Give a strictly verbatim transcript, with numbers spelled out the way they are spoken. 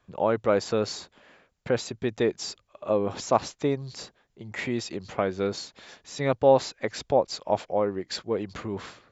oil prices precipitates a sustained increase in prices, Singapore's exports of oil rigs will improve.